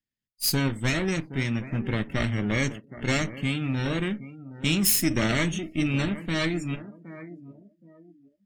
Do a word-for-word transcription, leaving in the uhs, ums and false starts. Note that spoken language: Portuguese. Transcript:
Só vale a pena comprar carro elétrico para quem mora em cidade e não faz